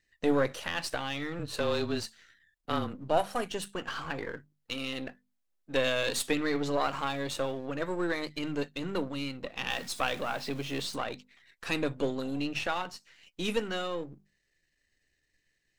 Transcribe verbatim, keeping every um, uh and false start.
They were a cast iron, so it was um, ball flight just went higher, and the spin rate was a lot higher. So whenever we were in the in the wind at Spyglass, it was just like kind of ballooning shots, even though